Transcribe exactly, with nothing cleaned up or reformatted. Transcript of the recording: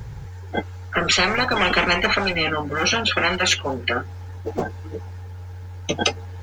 Em sembla que amb el carnet de família nombrosa ens faran descompte.